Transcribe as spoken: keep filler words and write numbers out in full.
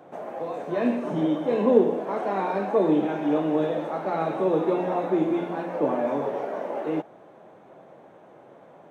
沿市政府啊，甲咱各位义农会啊，甲所有中华贵宾安大了。